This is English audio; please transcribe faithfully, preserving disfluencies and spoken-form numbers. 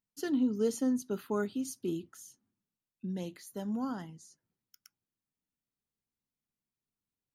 The person who listens before he speaks makes them wise.